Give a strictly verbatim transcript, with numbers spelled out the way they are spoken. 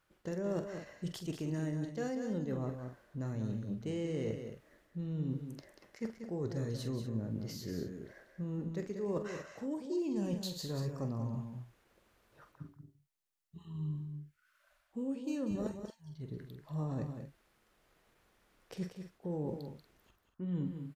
たら生きていけないみたいなのではないので、うん、結構大丈夫なんです。うん、だけどコーヒーないと辛いかな。うん、コーヒーを毎日入れる。はい。結構、うん。